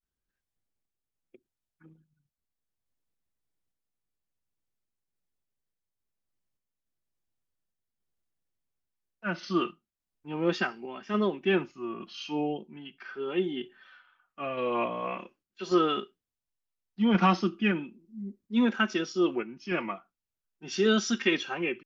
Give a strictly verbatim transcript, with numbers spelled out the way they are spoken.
但是你有没有想过，像这种电子书，你可以，呃，就是因为它是电，因为它其实是文件嘛，你其实是可以传给别